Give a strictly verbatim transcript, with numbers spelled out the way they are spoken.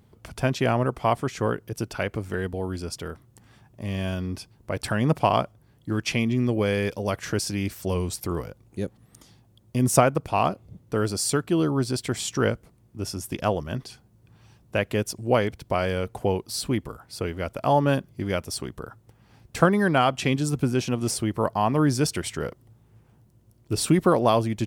potentiometer, P O W for short, it's a type of variable resistor. And by turning the pot, you're changing the way electricity flows through it. Yep. Inside the pot, there is a circular resistor strip. This is the element that gets wiped by a, quote, sweeper. So you've got the element, you've got the sweeper. Turning your knob changes the position of the sweeper on the resistor strip. The sweeper allows you to